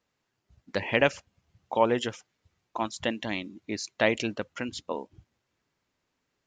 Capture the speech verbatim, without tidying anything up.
The head of College of Constantine is titled the Principal.